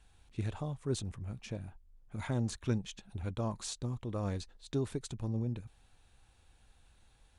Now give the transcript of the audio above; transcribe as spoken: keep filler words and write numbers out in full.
She had half risen from her chair, her hands clenched and her dark, startled eyes still fixed upon the window.